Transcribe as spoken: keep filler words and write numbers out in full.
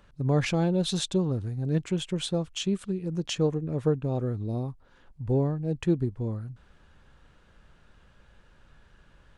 The Marchioness is still living, and interests herself chiefly in the children of her daughter-in-law, born and to be born.